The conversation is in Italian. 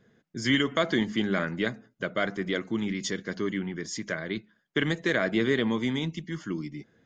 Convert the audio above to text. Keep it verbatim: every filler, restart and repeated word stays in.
Sviluppato in Finlandia, da parte di alcuni ricercatori universitari, permetterà di avere movimenti più fluidi.